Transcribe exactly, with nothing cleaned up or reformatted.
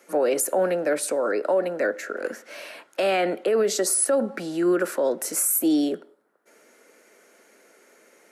voice, owning their story, owning their truth. And it was just so beautiful to see